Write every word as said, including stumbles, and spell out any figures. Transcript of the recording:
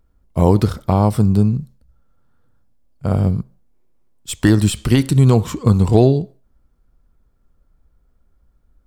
ouderavonden. Uh, speelt uw spreken nu nog een rol